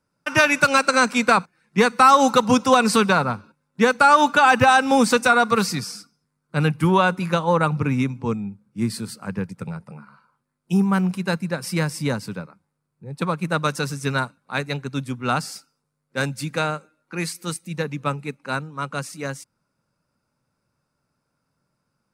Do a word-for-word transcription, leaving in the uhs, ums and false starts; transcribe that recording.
Ada di tengah-tengah kita. Dia tahu kebutuhan saudara. Dia tahu keadaanmu secara persis. Karena dua, tiga orang berhimpun, Yesus ada di tengah-tengah. Iman kita tidak sia-sia, saudara. Coba kita baca sejenak ayat yang ketujuh belas. Dan jika Kristus tidak dibangkitkan, maka sia-sia